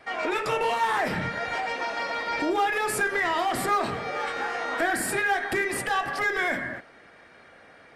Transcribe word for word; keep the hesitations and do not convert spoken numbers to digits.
Little boy, when you see me also, they see the king stop for me.